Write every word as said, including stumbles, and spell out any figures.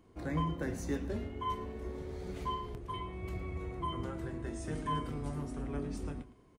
treinta y siete. Número treinta y siete, y ahorita les voy a mostrar la vista.